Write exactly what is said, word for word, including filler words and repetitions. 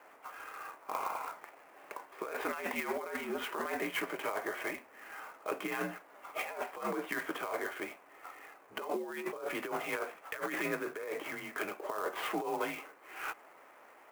Uh, so that's an idea of what I use for my nature photography. Again, have fun with your photography. Don't worry about if you don't have everything in the bag here. You can acquire it slowly.